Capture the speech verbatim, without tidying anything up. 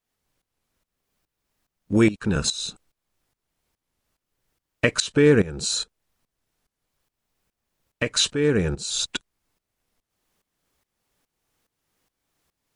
weakness, experience, experienced,